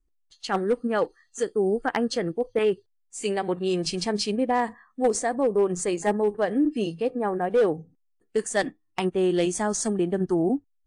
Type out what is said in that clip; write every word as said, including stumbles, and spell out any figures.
Trong lúc nhậu, giữa Tú và anh Trần Quốc Tê, sinh năm một nghìn chín trăm chín mươi ba, ngụ xã Bầu Đồn xảy ra mâu thuẫn vì ghét nhau nói đều. Tức giận, anh Tê lấy dao xông đến đâm Tú.